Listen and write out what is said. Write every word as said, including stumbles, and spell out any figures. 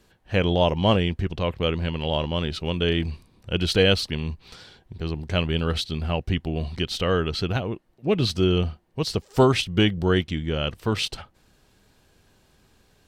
had a lot of money. People talked about him having a lot of money. So one day I just asked him, because I'm kind of interested in how people get started. I said, "How? What is the? What's the first big break you got? First